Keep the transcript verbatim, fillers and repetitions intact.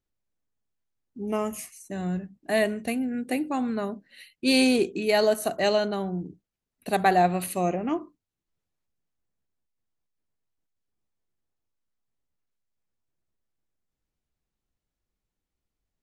Nossa Senhora. É, não tem, não tem como não. E, e ela, só- ela não trabalhava fora, não?